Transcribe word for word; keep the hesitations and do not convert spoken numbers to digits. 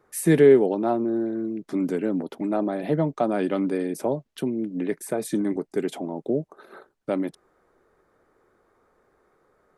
릴렉스를 원하는 분들은 뭐 동남아의 해변가나 이런 데에서 좀 릴렉스 할 수 있는 곳들을 정하고, 그다음에